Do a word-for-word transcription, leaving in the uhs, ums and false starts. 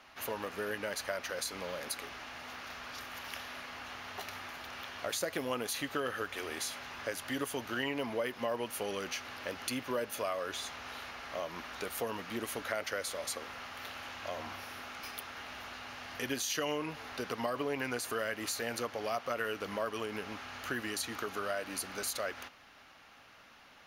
form a very nice contrast in the landscape. Our second one is Heuchera Hercules. Has beautiful green and white marbled foliage and deep red flowers um, that form a beautiful contrast also. Um, it is shown that the marbling in this variety stands up a lot better than marbling in previous Heuchera varieties of this type.